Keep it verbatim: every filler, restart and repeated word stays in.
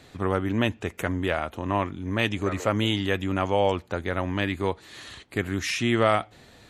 Probabilmente è cambiato, no? Il medico di famiglia di una volta, che era un medico che riusciva